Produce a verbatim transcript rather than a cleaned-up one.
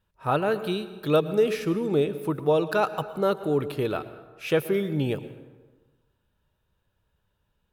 हालाँकि, क्लब ने शुरू में फ़ुटबॉल का अपना कोड खेला, शेफ़ील्ड नियम।